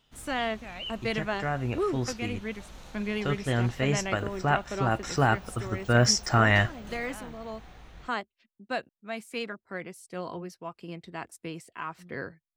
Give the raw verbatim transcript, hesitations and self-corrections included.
It's a, a bit of a... driving at full speed, getting rid of, I'm getting totally rid of unfazed by the flap, flap, flap of the burst tire. There is a little hut, but my favorite part is still always walking into that space after